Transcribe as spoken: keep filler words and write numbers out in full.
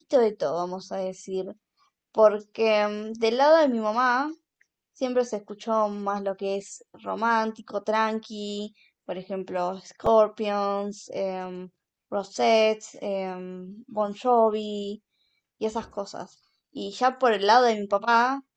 poquito de todo, vamos a decir. Porque mm, del lado de mi mamá siempre se escuchó más lo que es romántico, tranqui, por ejemplo, Scorpions, em, Rosette, em, Bon Jovi y esas cosas. Y ya por el lado de mi papá